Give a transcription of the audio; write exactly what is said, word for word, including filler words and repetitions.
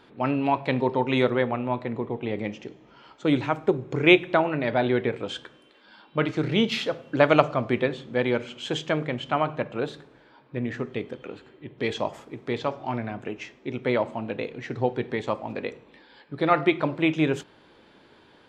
One mark can go totally your way, one mark can go totally against you. So you'll have to break down and evaluate your risk. But if you reach a level of competence where your system can stomach that risk, then you should take that risk. It pays off. It pays off on an average. It'll pay off on the day. You should hope it pays off on the day. You cannot be completely risk.